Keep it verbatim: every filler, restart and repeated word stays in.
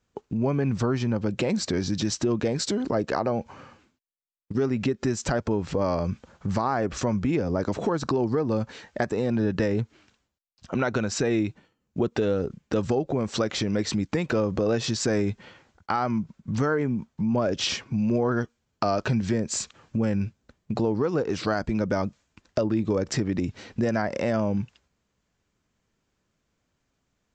woman version of a gangster? Is it just still gangster? Like, I don't really get this type of um, vibe from Bia. Like, of course, Glorilla, at the end of the day, I'm not going to say what the, the vocal inflection makes me think of, but let's just say I'm very much more uh, convinced when Glorilla is rapping about illegal activity than I am